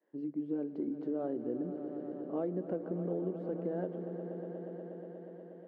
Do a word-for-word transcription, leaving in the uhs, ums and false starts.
güzelce icra edelim. Aynı takımda olursak eğer